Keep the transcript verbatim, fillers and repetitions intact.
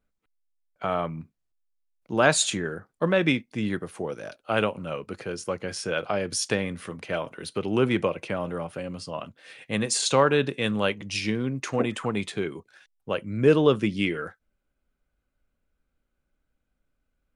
Um, last year, or maybe the year before that, I don't know, because like I said, I abstain from calendars, but Olivia bought a calendar off Amazon, and it started in like June twenty twenty-two, like middle of the year.